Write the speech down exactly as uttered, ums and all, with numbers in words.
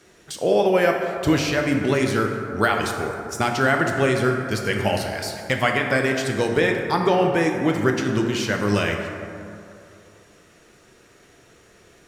all the way up to a Chevy Blazer Rally Sport. It's not your average Blazer, this thing hauls ass. If I get that itch to go big, I'm going big with Richard Lucas Chevrolet.